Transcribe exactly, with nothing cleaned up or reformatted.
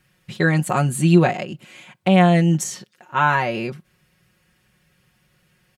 appearance on Z-Way. And I